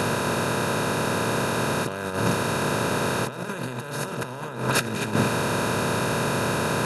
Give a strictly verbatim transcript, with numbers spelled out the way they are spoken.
Aynen. Ben demek ki dersler tamamen silmişim.